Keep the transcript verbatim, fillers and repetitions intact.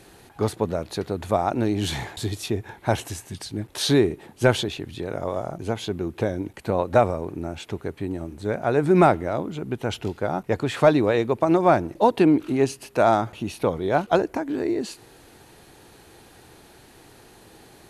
gospodarcze to dwa, no i ży życie artystyczne trzy. Zawsze się wdzierała, zawsze był ten, kto dawał na sztukę pieniądze, ale wymagał, żeby ta sztuka jakoś chwaliła jego panowanie. O tym jest ta historia, ale także jest